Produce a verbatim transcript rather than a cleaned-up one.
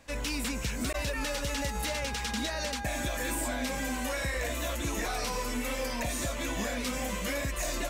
Easy, made a million a day, yelling N W A, N W A, new bitch, N